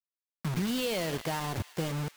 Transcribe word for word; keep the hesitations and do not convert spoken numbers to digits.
Biergarten.